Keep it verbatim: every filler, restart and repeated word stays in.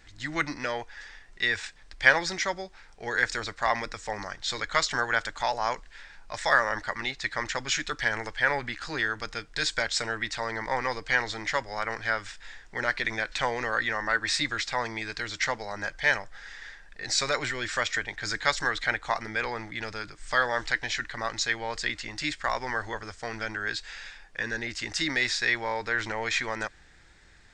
You wouldn't know if the panel was in trouble or if there was a problem with the phone line. So the customer would have to call out a fire alarm company to come troubleshoot their panel. The panel would be clear, but the dispatch center would be telling them, oh no, the panel's in trouble. I don't have, we're not getting that tone, or you know, my receiver's telling me that there's a trouble on that panel. And so that was really frustrating because the customer was kind of caught in the middle, and you know, the, the fire alarm technician would come out and say, well, it's A T and T's problem, or whoever the phone vendor is, and then A T and T may say, well, there's no issue on that.